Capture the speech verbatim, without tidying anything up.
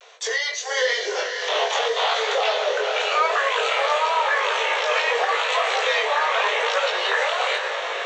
Teach me!